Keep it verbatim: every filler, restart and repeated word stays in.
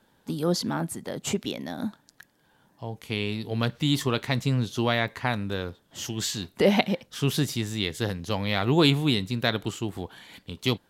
有什么样子的区别呢？ OK， 我们第一除了看清楚之外，要看的舒适。对，舒适其实也是很重要。如果一副眼镜戴的不舒服，你就